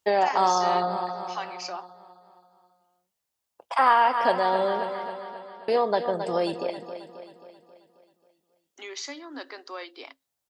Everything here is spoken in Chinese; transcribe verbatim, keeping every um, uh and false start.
是暂时，呃，好，你说。他可能不用的更多一点。女生用的更多一点。